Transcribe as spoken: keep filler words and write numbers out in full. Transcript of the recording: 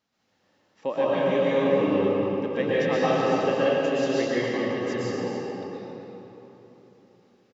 For every year overload, the bank charges the electricity regulator principal.